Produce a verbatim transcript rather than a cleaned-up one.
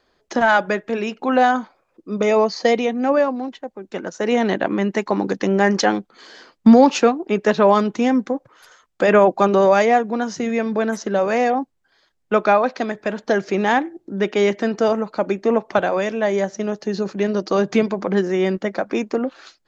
O sea, ver películas, veo series, no veo muchas porque las series generalmente como que te enganchan mucho y te roban tiempo, pero cuando hay alguna así bien buena sí la veo. Lo que hago es que me espero hasta el final de que ya estén todos los capítulos para verla y así no estoy sufriendo todo el tiempo por el siguiente capítulo.